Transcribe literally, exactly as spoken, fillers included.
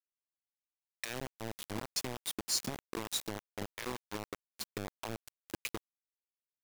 Animals' meetings with Steve Austin and Eric Roberts in Art the Kid.